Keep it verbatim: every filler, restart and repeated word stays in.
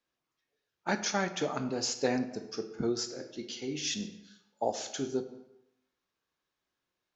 I tried to understand the proposed application of to the